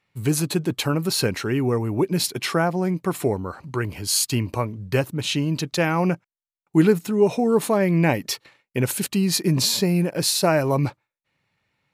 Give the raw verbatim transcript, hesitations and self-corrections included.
visited the turn of the century where we witnessed a traveling performer bring his steampunk death machine to town. We lived through a horrifying night in a fifties insane asylum.